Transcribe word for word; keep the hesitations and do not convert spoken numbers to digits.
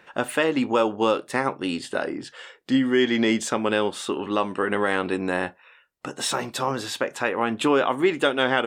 are fairly well worked out these days. Do you really need someone else sort of lumbering around in there? But at the same time, as a spectator, I enjoy it. I really don't know how to